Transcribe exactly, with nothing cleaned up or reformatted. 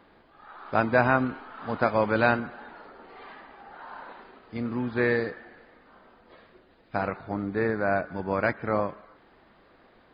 بنده هم متقابلا این روز فرخنده و مبارک را